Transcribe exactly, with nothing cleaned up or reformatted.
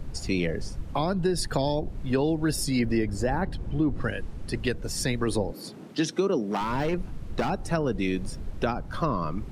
two years. On this call, you'll receive the exact blueprint to get the same results. Just go to live dot teledudes dot com